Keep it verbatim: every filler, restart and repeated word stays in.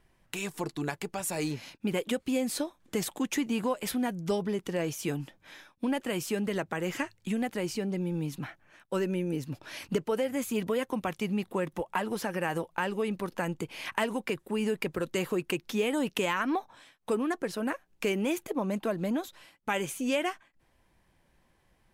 ¿Qué, Fortuna? ¿Qué pasa ahí? Mira, yo pienso, te escucho y digo, es una doble traición. Una traición de la pareja y una traición de mí misma o de mí mismo. De poder decir, voy a compartir mi cuerpo, algo sagrado, algo importante, algo que cuido y que protejo y que quiero y que amo, con una persona que en este momento al menos pareciera